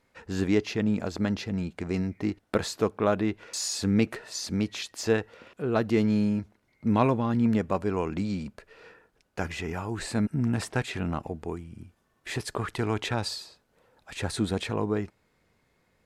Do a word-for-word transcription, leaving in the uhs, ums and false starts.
zvětšený a zmenšený kvinty, prstoklady, smyk, smyčce, ladění. Malování mě bavilo líp, takže já už jsem nestačil na obojí. Všecko chtělo čas a času začalo být